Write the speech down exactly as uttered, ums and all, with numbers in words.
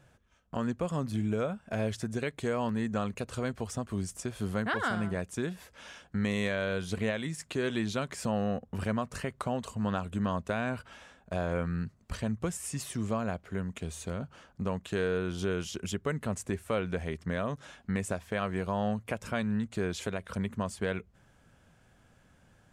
On n'est pas rendu là. Euh, je te dirais qu'on est dans le quatre-vingts pour cent positif, vingt pour cent ah. négatif. Mais euh, je réalise que les gens qui sont vraiment très contre mon argumentaire euh, prennent pas si souvent la plume que ça. Donc, euh, je, je j'ai pas une quantité folle de hate mail, mais ça fait environ quatre ans et demi que je fais de la chronique mensuelle